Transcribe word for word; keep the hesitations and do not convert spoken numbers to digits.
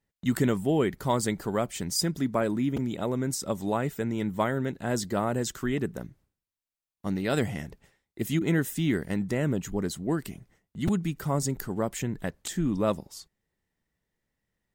You can avoid causing corruption simply by leaving the elements of life and the environment as God has created them. On the other hand, if you interfere and damage what is working, you would be causing corruption at two levels.